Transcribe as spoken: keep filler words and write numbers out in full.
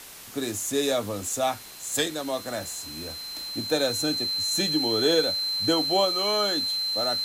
crescer e avançar sem democracia. Interessante é que Cid Moreira deu boa noite para